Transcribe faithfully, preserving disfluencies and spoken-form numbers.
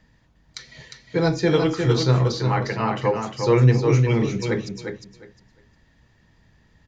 Finanzielle Rückflüsse aus dem Agrartopf sollen dem ursprünglichen Zweck